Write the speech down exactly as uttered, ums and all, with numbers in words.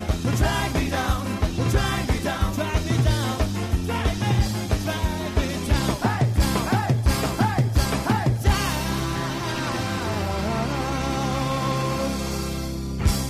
Drag me down, drag me down, drag me down, drag me, drag me down. Hey, hey, hey, hey, down.